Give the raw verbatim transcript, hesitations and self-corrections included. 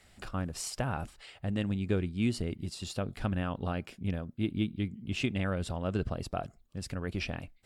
kind of stuff. And then when you go to use it, it's just coming out like, you know, you, you, you're shooting arrows all over the place, bud. It's going to ricochet.